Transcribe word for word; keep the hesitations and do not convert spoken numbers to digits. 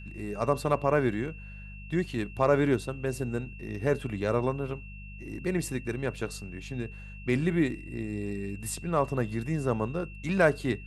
E, adam sana para veriyor. Diyor ki para veriyorsan ben senden e, her türlü yararlanırım. E, benim istediklerimi yapacaksın diyor. Şimdi belli bir e, disiplin altına girdiğin zaman da illaki